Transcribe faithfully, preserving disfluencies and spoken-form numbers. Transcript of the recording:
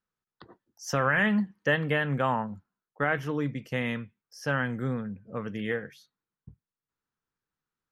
Sarang Dengen Gong gradually became Serangoon over the years.